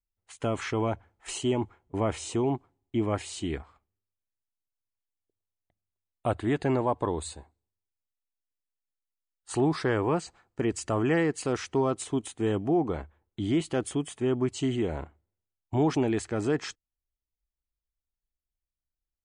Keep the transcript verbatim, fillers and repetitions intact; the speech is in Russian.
ставшего всем во всем и во всех. Ответы на вопросы. Слушая вас, представляется, что отсутствие Бога есть отсутствие бытия. Можно ли сказать, что